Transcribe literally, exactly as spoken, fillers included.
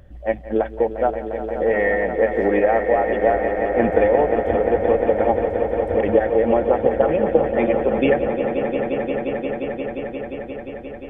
en las cosas eh, de seguridad acuática, entre otros, entre otros, pues ya que hemos hecho acercamientos en estos días.